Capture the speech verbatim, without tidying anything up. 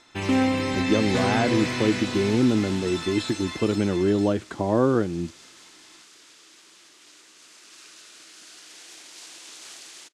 a young lad who played the game, and then they basically put him in a real-life car, and